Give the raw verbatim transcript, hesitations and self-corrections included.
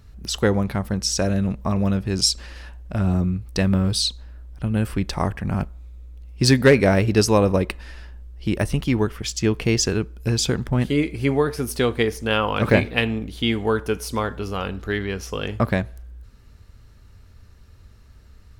Square One Conference sat in on one of his um, demos. I don't know if we talked or not. He's a great guy. He does a lot of like, he I think he worked for Steelcase at a, at a certain point. He he works at Steelcase now. I okay. think, and he worked at Smart Design previously. Okay.